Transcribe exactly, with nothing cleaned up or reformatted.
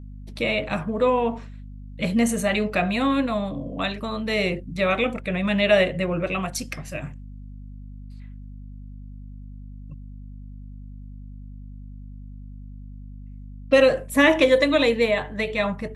Que a juro es necesario un camión o, o algo donde llevarla porque no hay manera de, de volverla más chica. O sea, pero sabes que yo tengo la idea de que aunque